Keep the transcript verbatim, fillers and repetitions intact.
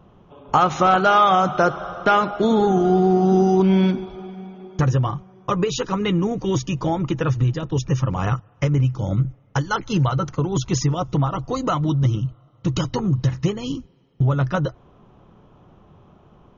अफला तत्तकून। तर्जमा, और बेशक हमने नूह को उसकी कौम की तरफ भेजा तो उसने फरमाया, ए मेरी कौम, अल्लाह की इबादत करो, उसके सिवा तुम्हारा कोई माबूद नहीं, तो क्या तुम डरते नहीं? वलकद